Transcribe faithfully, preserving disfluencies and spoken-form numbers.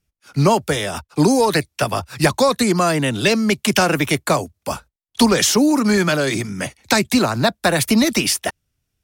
Nopea, luotettava ja kotimainen lemmikkitarvikekauppa. Tule suurmyymälöihimme tai tilaa näppärästi netistä.